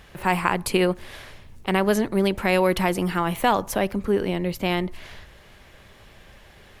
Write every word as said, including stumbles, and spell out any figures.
if I had to. And I wasn't really prioritizing how I felt, so I completely understand.